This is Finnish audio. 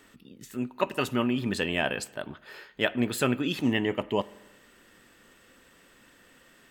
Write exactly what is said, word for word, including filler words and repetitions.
kapitalismi on ihmisen järjestelmä. Ja niin kuin se on niin kuin ihminen, joka tuottaa